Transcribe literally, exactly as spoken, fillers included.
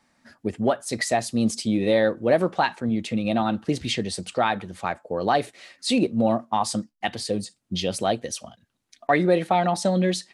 with what success means to you there. Whatever platform you're tuning in on, please be sure to subscribe to the Five Core Life so you get more awesome episodes just like this one. Are you ready to fire on all cylinders?